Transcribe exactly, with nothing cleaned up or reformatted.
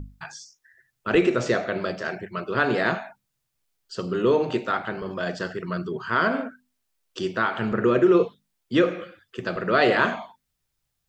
Mari kita siapkan bacaan firman Tuhan ya. Sebelum kita akan membaca firman Tuhan, kita akan berdoa dulu. Yuk, kita berdoa ya.